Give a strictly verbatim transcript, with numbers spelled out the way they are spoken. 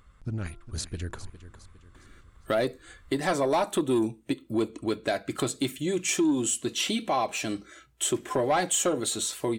The night was bitter cold. Right? It has a lot to do with, with that, because if you choose the cheap option to provide services for